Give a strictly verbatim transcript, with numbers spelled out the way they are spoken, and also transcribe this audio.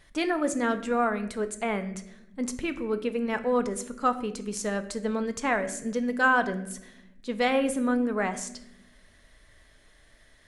Dinner was now drawing to its end, and people were giving their orders for coffee to be served to them on the terrace and in the gardens, Gervase among the rest.